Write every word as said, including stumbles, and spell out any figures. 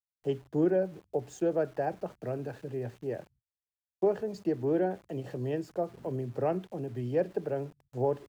het boere op sowat dertig brande gereageer. Pogings deur boere in die gemeenskap om die brand onder beheer te bring word